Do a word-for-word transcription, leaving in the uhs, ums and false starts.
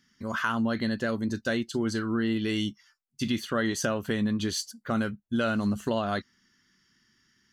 or how am I going to delve into data? Or is it really, did you throw yourself in and just kind of learn on the fly?